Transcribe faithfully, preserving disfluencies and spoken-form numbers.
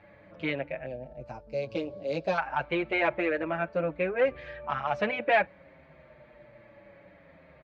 කියන එකක්. ඒකෙන් ඒක අතීතයේ අපේ වෙද මහත්වරු කිව්වේ අසනීපයක්